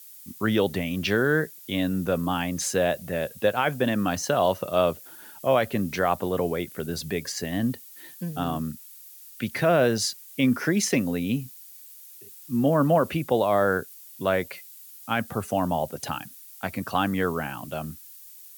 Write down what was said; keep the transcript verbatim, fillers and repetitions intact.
real danger in the mindset that that I've been in myself of, oh, I can drop a little weight for this big sin. Mm-hmm. Um, because increasingly more and more people are like, I perform all the time. I can climb year round. I'm